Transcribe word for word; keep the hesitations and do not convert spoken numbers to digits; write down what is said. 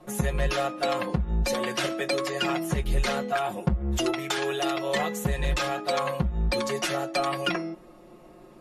से मैं लाता हूँ, चल घर पे तुझे हाथ से खिलाता हूँ, जो भी बोला वो हक से निभाता हूँ, तुझे चाहता हूँ।